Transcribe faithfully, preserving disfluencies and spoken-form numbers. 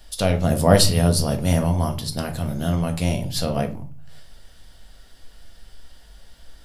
started playing varsity, I was like, man, my mom does not come to none of my games. So like